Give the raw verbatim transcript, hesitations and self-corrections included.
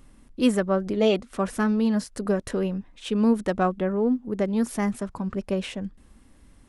Isabel delayed for some minutes to go to him. She moved about the room with a new sense of complication.